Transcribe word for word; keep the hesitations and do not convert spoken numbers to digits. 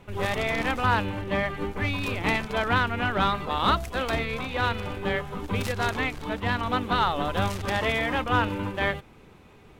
Shed a blunder, three hands around and around, bump the lady under. Me to the next, the gentleman follow, don't shed a blunder.